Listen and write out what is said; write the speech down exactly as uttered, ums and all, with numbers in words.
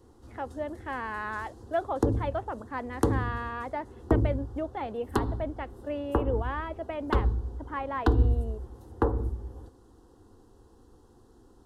ค่ะเพื่อนค่ะเรื่องของชุดไทยก็สำคัญนะคะจะจะเป็นยุคไหนดีคะจะเป็นจักรีหรือว่าจะเป็นแบบสะพายไหล่ดี